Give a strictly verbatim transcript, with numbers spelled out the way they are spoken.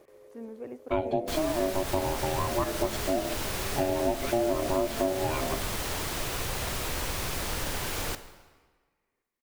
Estoy muy feliz porque...